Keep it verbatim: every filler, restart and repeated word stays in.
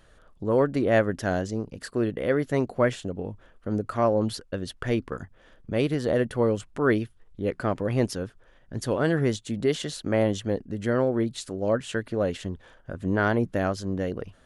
lowered the advertising, excluded everything questionable from the columns of his paper, made his editorials brief yet comprehensive, until under his judicious management the journal reached a large circulation of ninety thousand daily.